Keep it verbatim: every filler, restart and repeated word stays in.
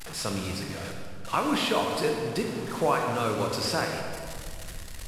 some years ago. I was shocked and didn't quite know what to say.